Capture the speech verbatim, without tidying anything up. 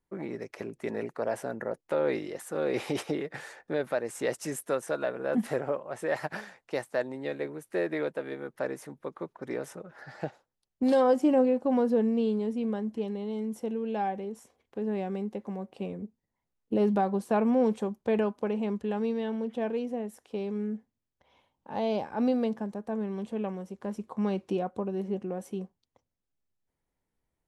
y de que él tiene el corazón roto y eso, y me parecía chistoso, la verdad, pero, o sea, que hasta al niño le guste, digo, también me parece un poco curioso. No, sino que como son niños y mantienen en celulares, pues obviamente como que les va a gustar mucho, pero por ejemplo a mí me da mucha risa es que mm, eh, a mí me encanta también mucho la música así como de tía, por decirlo así.